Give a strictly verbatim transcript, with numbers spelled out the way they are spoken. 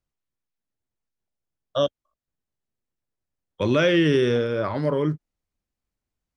اه والله. آه، عمر قلت